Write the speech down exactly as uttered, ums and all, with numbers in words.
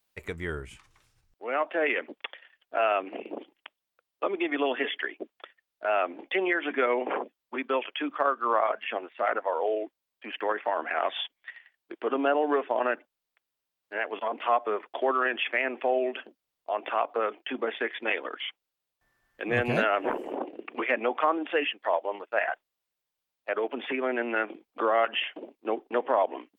of yours? Well, I'll tell you. Um, let me give you a little history. Um, ten years ago, we built a two-car garage on the side of our old two-story farmhouse. We put a metal roof on it, and that was on top of quarter-inch fan fold on top of two by six nailers. And then okay. um, we had no condensation problem with that. Had open ceiling in the garage, no no problem.